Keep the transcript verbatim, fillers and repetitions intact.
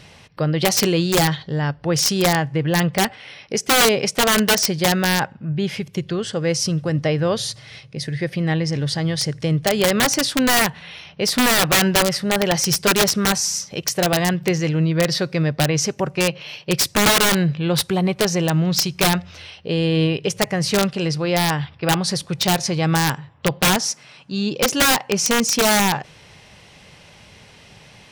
cuando ya se leía la poesía de Blanca. Este, esta banda se llama B cincuenta y dos o B cincuenta y dos, que surgió a finales de los años setenta, y además es una, es una banda, es una de las historias más extravagantes del universo, que me parece, porque exploran los planetas de la música. Eh, esta canción que les voy a, que vamos a escuchar se llama Topaz, y es la esencia